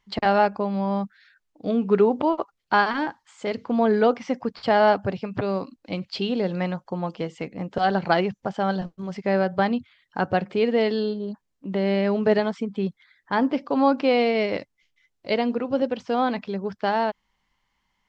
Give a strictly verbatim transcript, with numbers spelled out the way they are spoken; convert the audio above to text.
escuchaba como un grupo a ser como lo que se escuchaba, por ejemplo, en Chile, al menos como que se, en todas las radios pasaban las músicas de Bad Bunny a partir del, de Un Verano Sin Ti. Antes como que eran grupos de personas que les gustaba,